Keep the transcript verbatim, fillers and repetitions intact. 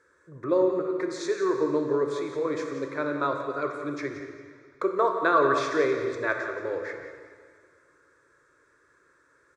blown a considerable number of sepoys from the cannon mouth without flinching, could not now restrain his natural emotion.